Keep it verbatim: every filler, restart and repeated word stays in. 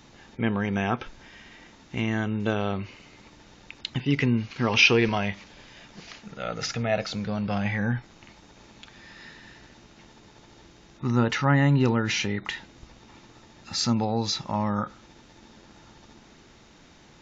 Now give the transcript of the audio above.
memory map. And uh, if you can, here I'll show you my uh, the schematics I'm going by here. The triangular shaped symbols are